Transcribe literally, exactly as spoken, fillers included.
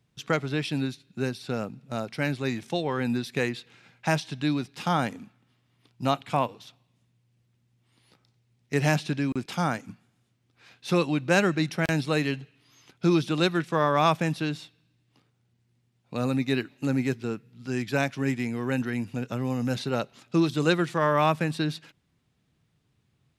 This preposition that's, that's uh, uh, translated for in this case has to do with time, not cause. It has to do with time. So it would better be translated, who was delivered for our offenses. Well, let me get it. Let me get the, the exact reading or rendering. I don't want to mess it up. Who was delivered for our offenses,